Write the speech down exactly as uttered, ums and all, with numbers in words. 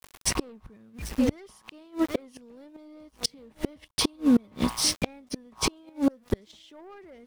escape room. This game is limited to fifteen minutes, and the team with the shortest